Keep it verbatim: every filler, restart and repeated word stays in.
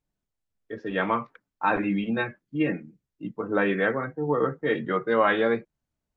que se llama Adivina quién. Y pues la idea con este juego es que yo te vaya